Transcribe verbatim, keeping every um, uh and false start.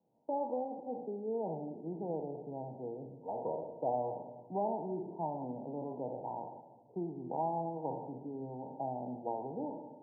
So very good to you, and here it is, Nancy. Likewise. So why don't you tell me a little bit about who you are, what you do, and why you're here?